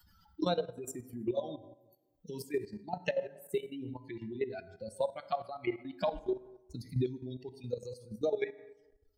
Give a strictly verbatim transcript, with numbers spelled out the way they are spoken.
Não era dezesseis vírgula um, ou seja, matéria sem nenhuma credibilidade, tá? Só para causar medo, e causou, tanto que derrubou um pouquinho das ações da Oi.